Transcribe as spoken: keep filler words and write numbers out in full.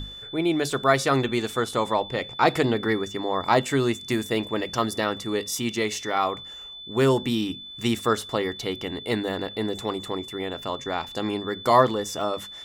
We need Mister Bryce Young to be the first overall pick. I couldn't agree with you more. I truly do think when it comes down to it, C J Stroud will be the first player taken in the in the twenty twenty-three N F L draft. I mean, regardless of